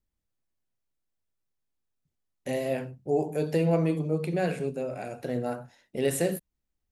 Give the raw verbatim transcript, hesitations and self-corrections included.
É, o- eu tenho um amigo meu que me ajuda a treinar. Ele sempre